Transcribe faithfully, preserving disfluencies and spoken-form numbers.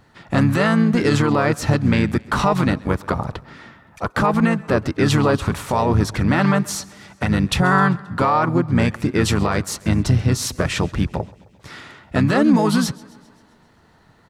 And then the Israelites had made the covenant with God, a covenant that the Israelites would follow his commandments, and in turn, God would make the Israelites into his special people. And then Moses